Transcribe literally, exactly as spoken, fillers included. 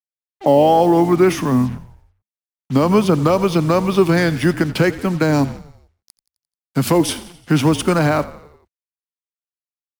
all over this room. Numbers and numbers and numbers of hands. You can take them down. And folks, here's what's going to happen.